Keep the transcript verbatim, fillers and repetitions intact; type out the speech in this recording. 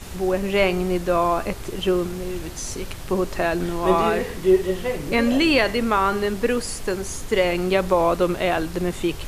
på en regnig dag, ett rum med utsikt på Hotell Noir. Du, du, det en ledig man, en brusten sträng, jag bad om eld men fick